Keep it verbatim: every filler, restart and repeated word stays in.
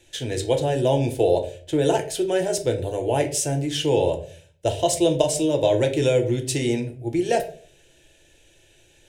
Is what I long for, to relax with my husband on a white sandy shore. The hustle and bustle of our regular routine will be left